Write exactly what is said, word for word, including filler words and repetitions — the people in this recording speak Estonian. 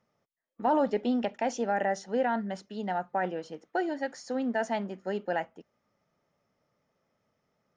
Valud ja pinged käsivarres või randmes piinavad paljusid, põhjuseks sundasendid või põletik.